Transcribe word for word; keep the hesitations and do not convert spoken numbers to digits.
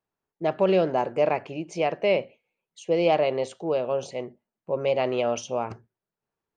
Napoleondar Gerrak iritsi arte, suediarren esku egon zen Pomerania osoa.